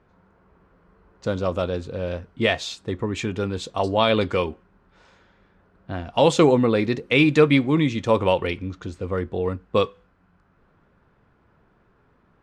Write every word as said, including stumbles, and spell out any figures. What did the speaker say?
Turns out that is, uh, yes, they probably should have done this a while ago. Uh, also unrelated, A E W, we won't usually talk about ratings because they're very boring, but